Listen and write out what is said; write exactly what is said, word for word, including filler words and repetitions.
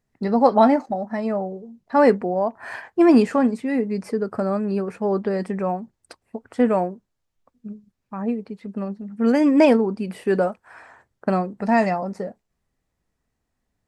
也包括王力宏还有潘玮柏，因为你说你是粤语地区的，可能你有时候对这种这种嗯华语地区不能这么说，内内陆地区的可能不太了解。